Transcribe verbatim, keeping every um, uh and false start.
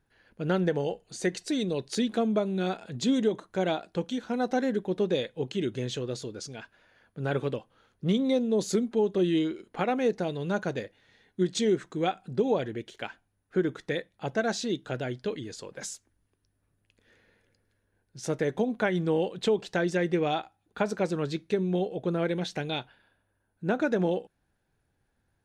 何でも脊椎の椎間板が重力から解き放たれることで起きる現象だそうですが、なるほど、人間の寸法というパラメーターの中で宇宙服はどうあるべきか、古くて新しい課題と言えそうです。さて、今回の長期滞在では数々の実験も行われましたが、中でも